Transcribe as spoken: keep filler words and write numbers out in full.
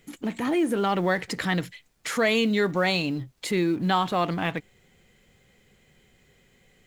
like that is a lot of work to kind of train your brain to not automatic